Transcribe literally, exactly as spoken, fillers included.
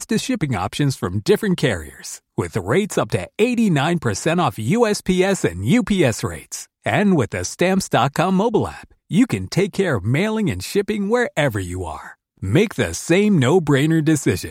to shipping options from different carriers, with rates up to eighty-nine percent off U S P S and U P S rates. And with the Stamps dot com mobile app, you can take care of mailing and shipping wherever you are. Make the same no-brainer decision